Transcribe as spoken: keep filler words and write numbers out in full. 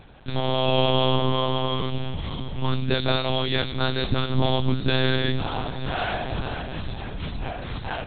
مانده برای من تنها حسین.